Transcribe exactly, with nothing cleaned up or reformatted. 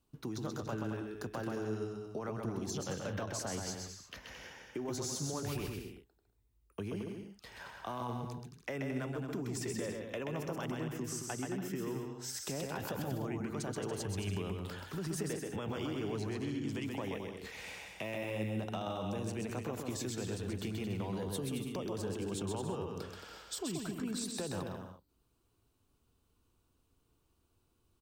Itu is not kepala kepala orang tua. It's not an adult size. It was a small head. Okay. Um, and number two, he said that at one of time I didn't feel I didn't feel scared. I felt more worried because I thought it was a neighbor. Because he said that my, my area was very is very quiet, and um, there's been a couple of cases where there's breaking in and all that. So he thought it was a it was a robber. So he quickly stand up.